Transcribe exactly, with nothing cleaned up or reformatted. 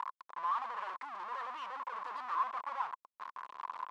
மாணவர்களுக்கு முழுவதும் இடம் கொடுத்தது நம்ம தப்புதான்.